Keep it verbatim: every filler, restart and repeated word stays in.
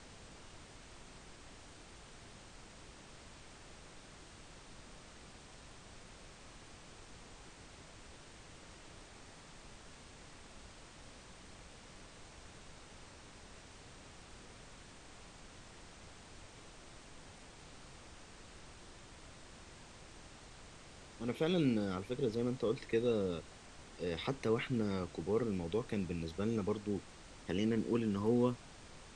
وانا فعلا على فكرة زي ما انت قلت كده، آه، حتى واحنا كبار الموضوع كان بالنسبة لنا برضو، خلينا نقول ان هو